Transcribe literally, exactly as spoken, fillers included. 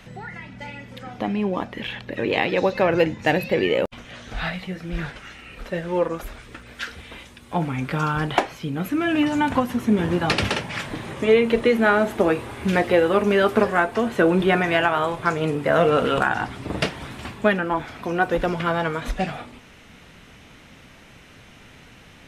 Tammy Water. Pero ya, ya voy a acabar de editar este video. Ay, Dios mío, se ve borroso. Oh my god, si no se me olvida una cosa, se me olvida otra. Miren qué tiznada estoy. Me quedé dormida otro rato. Según ya me había lavado, a mí limpiado la, la... Bueno, no, con una toallita mojada nada más, pero...